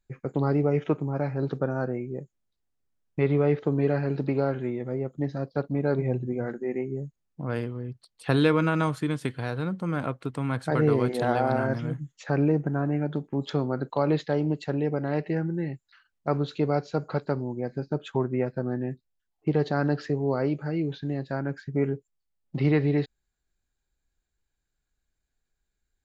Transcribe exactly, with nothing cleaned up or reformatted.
तुम्हारी वाइफ तो तुम्हारा हेल्थ बना रही है, मेरी वाइफ तो मेरा हेल्थ बिगाड़ रही है भाई, अपने साथ साथ मेरा भी हेल्थ बिगाड़ दे रही है। वही वही, छल्ले बनाना उसी ने सिखाया था ना तुम्हें, अब तो तुम अरे एक्सपर्ट हो गए छल्ले यार, बनाने में। छल्ले बनाने का तो पूछो मत, कॉलेज टाइम में छल्ले बनाए थे हमने। अब उसके बाद सब खत्म हो गया था, सब छोड़ दिया था मैंने। फिर अचानक से वो आई भाई, उसने अचानक से फिर धीरे धीरे